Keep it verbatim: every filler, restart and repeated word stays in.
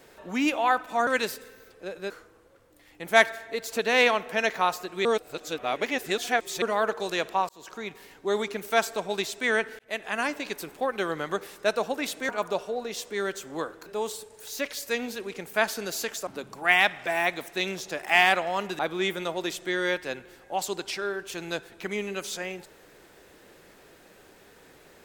We are part of it. As the, the, in fact, it's today on Pentecost that we heard the article, the Apostles' Creed, where we confess the Holy Spirit. And, and I think it's important to remember that the Holy Spirit of the Holy Spirit's work, those six things that we confess in the sixth, the grab bag of things to add on to the, I believe in the Holy Spirit, and also the church and the communion of saints.